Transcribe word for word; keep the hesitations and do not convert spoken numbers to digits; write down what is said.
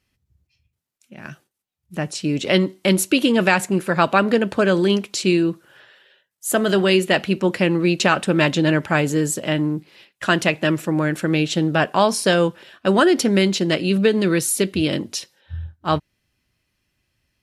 Yeah, that's huge. And and speaking of asking for help, I'm going to put a link to some of the ways that people can reach out to Imagine Enterprises and contact them for more information. But also, I wanted to mention that you've been the recipient of